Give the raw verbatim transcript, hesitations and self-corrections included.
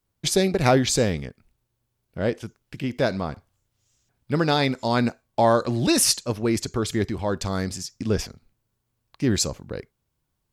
you're saying, but how you're saying it. All right, so keep that in mind. Number nine on our list of ways to persevere through hard times is listen, give yourself a break.